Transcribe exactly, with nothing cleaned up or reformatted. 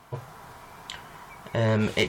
Um, it